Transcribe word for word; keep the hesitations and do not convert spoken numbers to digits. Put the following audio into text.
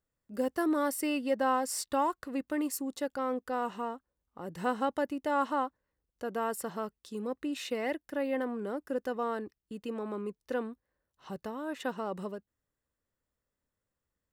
गतमासे यदा स्टाक् विपणिसूचकाङ्काः अधः पतिताः तदा सः किमपि शेर् क्रयणं न कृतवान् इति मम मित्रं हताशः अभवत्।